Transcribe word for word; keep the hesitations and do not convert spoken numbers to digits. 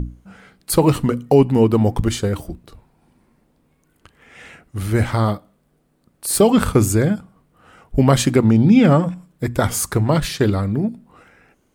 צורך מאוד מאוד עמוק בשייכות. והצורך הזה הוא מה שגם מניע את ההסכמה שלנו